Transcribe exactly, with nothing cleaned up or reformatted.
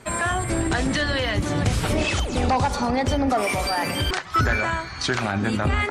안 줘야지. 너가 정해주는 걸로 먹어야 돼. 기다려. 지금 안 된다고.